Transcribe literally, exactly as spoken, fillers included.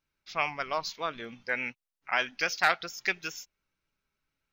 from my lost volume, then I'll just have to skip this